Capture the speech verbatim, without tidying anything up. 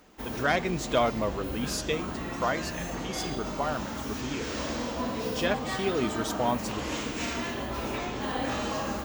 The Dragon's Dogma release date, price, and P C requirements revealed. Jeff Keighley's response to the